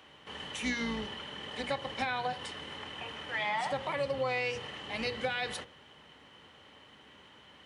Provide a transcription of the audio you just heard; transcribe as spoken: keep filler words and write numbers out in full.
to pick up a pallet, step out of the way, and it drives